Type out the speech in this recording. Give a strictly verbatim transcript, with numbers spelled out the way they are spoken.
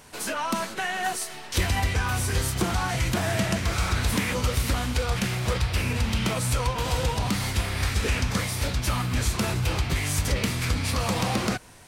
Darkness, chaos is thriving. Feel the thunder within your soul. Embrace the darkness, let the beast take control.